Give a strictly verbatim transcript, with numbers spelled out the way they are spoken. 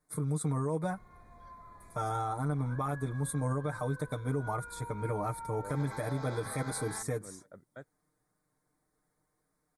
في الموسم الرابع. فانا من بعد الموسم الرابع حاولت اكمله وما عرفتش اكمله، وقفت. هو كمل تقريبا للخامس والسادس.